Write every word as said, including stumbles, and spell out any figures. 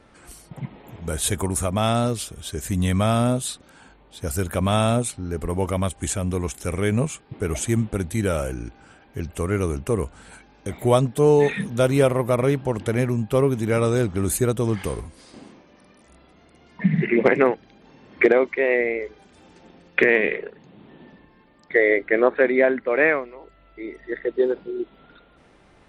Se cruza más, se ciñe más, se acerca más, le provoca más pisando los terrenos, pero siempre tira el, el torero del toro. ¿Cuánto daría Rocarrey por tener un toro que tirara de él, que lo hiciera todo el toro? Bueno, creo que que, que, que no sería el toreo, ¿no? Y si es que tienes un,